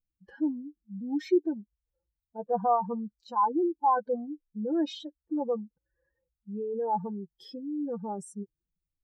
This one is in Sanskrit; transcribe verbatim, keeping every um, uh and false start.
दुग्धं दूषितम्, अतः अहं चायं पातुं न शक्नवम्, येन अहं खिन्नः अस्मि।